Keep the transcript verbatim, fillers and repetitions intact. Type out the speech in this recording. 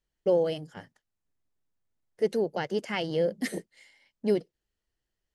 โลเองค่ะ คือถูกกว่าที่ไทยเยอะ อยู่